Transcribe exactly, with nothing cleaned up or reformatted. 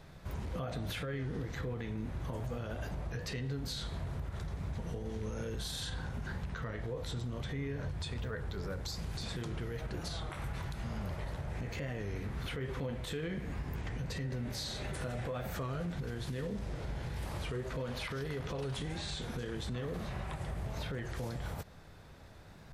Item three, recording of uh, attendance. All those. Craig Watts is not here. Two directors absent. Two directors. Mm. Okay, three point two, attendance uh, by phone, there is nil. three point three, apologies, there is nil. three point